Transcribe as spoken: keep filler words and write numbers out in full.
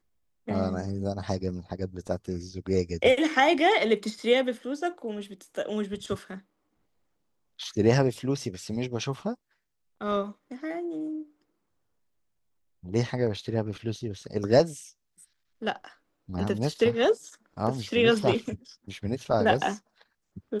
اه انا عايز انا حاجة من الحاجات بتاعت الزجاجة دي. ايه الحاجة اللي بتشتريها بفلوسك ومش بتست... ومش بتشوفها؟ اشتريها بفلوسي بس مش بشوفها. اه يعني. ليه حاجة بشتريها بفلوسي بس الغاز؟ لا. ما انت بتشتري بندفع. غاز؟ اه انت مش بتشتري غاز بندفع ليه؟ ف... مش بندفع لا. غاز.